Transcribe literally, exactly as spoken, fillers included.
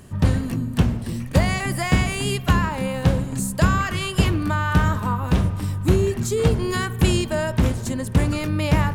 It's bringing me out.